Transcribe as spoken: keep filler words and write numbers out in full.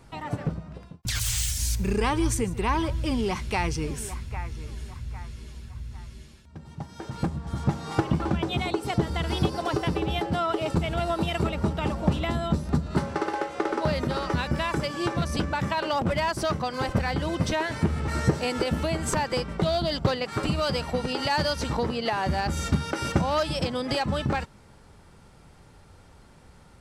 Radio Central en las calles. Bueno, compañera Elisa Tardini, ¿cómo estás viviendo este nuevo miércoles junto a los jubilados? Bueno, acá seguimos sin bajar los brazos con nuestra lucha en defensa de todo el colectivo de jubilados y jubiladas. Hoy, en un día muy particular,